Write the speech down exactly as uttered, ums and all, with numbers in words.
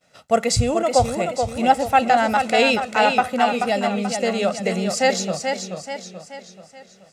Porque si uno, Porque coge, si uno coge y no hace falta no nada más que ir a la página oficial del Ministerio del Inserso